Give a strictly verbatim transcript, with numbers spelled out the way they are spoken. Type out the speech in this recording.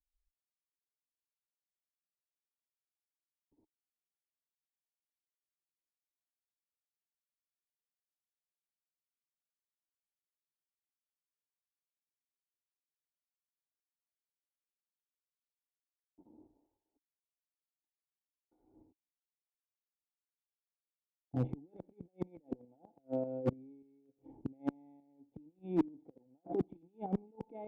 हाँ, sugar free मैं नहीं डालूँगा। अ, ये मैं चीनी यूज़ करूँगा। तो चीनी हम लोग क्या है